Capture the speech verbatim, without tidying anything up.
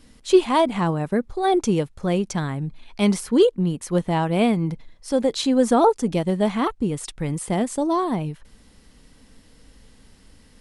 She had, however, plenty of playtime and sweetmeats without end, so that she was altogether the happiest princess alive.